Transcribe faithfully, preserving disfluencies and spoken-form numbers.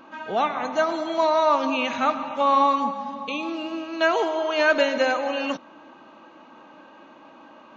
وعد الله حقا إنه يبدأ الخلق